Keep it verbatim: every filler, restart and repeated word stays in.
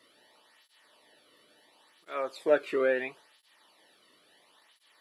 Oh, it's fluctuating.